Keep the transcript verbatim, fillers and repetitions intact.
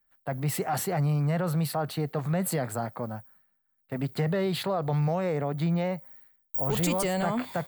tak by si asi ani nerozmýšľal, či je to v medziach zákona. Keby tebe išlo, alebo mojej rodine o Určite, život, no. tak, tak